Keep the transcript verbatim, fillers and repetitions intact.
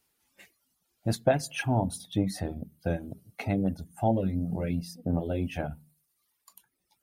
His best chance to do so, though, came in the following race in Malaysia.